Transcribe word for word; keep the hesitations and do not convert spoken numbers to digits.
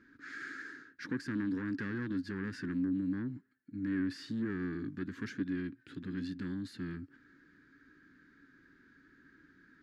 je crois que c'est un endroit intérieur de se dire là c'est le bon moment, mais aussi euh, bah, des fois je fais des sortes de résidences. Euh,